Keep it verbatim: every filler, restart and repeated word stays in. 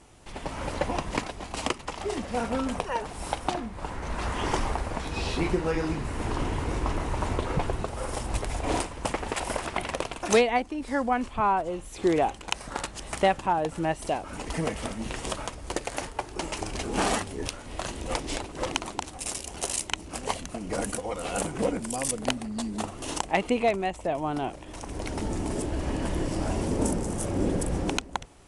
Shaking like a leaf. Wait, I think her one paw is screwed up. That paw is messed up. Come here, Tommy. What you got going on? What did Mama do to you? I think I messed that one up.